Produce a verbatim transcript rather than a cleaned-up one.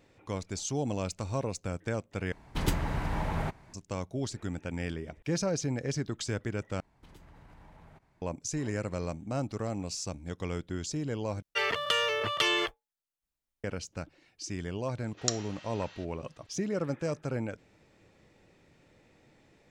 Suomalaista harrastajateatteria sata kuusikymmentäneljä. Kesäisin esityksiä pidetään Siilijärvellä Mäntyrannassa, joka löytyy Siilinlahden vierestä Siilinlahden koulun alapuolelta. Siilijärven teatterin